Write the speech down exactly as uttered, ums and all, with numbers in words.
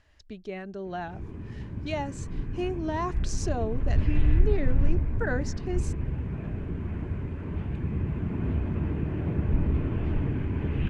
began to laugh. Yes, he laughed so that he nearly burst his